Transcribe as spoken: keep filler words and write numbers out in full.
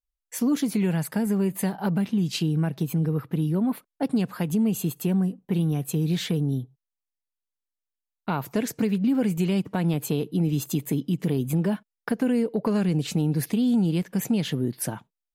Слушателю рассказывается об отличии маркетинговых приемов от необходимой системы принятия решений. Автор справедливо разделяет понятия инвестиций и трейдинга, которые около рыночной индустрии нередко смешиваются.